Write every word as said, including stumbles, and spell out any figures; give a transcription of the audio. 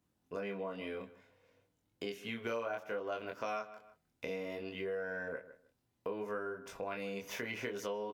let me warn you, if you go after eleven o'clock and you're over twenty-three years old,